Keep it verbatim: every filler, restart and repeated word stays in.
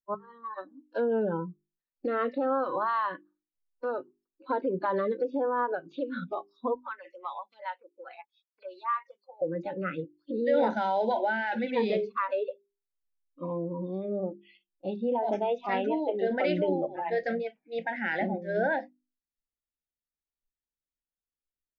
ว่าเออนะแค่ว่าแบบว่าแบบพอถึงตอนนั้นน่ะไม่ใช่ว่าแบบที่หมอบอกทุกคนอาจจะบอกว่าเวลาถูกหวยอะเดี๋ยวญาติจะโผล่มาจากไหนเครียดเรื่องของเขาบอกว่าไอ้ที่ไม่มีเราจะใช้อ๋อไอ้ที่เราบอกจะได้ใช้ฉันถูเนี่ยจะกเธอไม่มีคนได้ถูกดึงออกไปเธอจะมีมีปัญหาอะไรอืของเธอม